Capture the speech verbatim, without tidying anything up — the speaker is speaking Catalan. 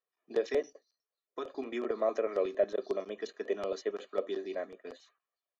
De fet, pot conviure amb altres realitats econòmiques que tenen les seves pròpies dinàmiques.